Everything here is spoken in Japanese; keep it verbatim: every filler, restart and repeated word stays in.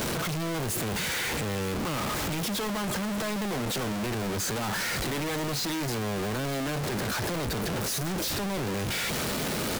作品はですね、えー、まあ劇場版単体でももちろん見れるんですが、テレビアニメシリーズをご覧になっていた方にとっては続きとなるね